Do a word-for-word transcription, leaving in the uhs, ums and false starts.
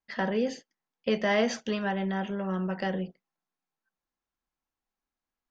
jarriz, eta ez klimaren arloan bakarrik.